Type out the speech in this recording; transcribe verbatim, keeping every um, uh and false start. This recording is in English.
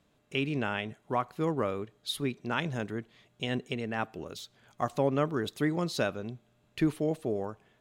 eighty-nine Rockville Road, Suite nine hundred in Indianapolis. Our phone number is three one seven, two four four,